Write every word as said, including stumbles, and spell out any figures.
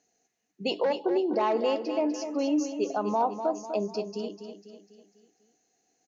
The opening dilated and squeezed the amorphous entity